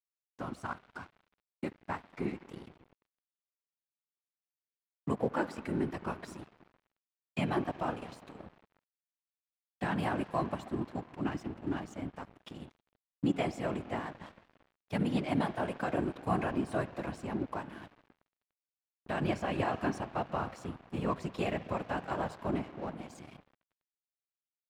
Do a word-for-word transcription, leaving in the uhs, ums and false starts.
tuon saakka. Hyppää kyytiin. Luku kaksikymmentäkaksi. Emäntä paljastuu. Dania oli kompastunut huppunaisen punaiseen takkiin. Miten se oli täällä? Ja mihin emäntä oli kadonnut Konradin soittorasia mukanaan? Dania sai jalkansa vapaaksi ja juoksi kierreportaat alas konehuoneeseen.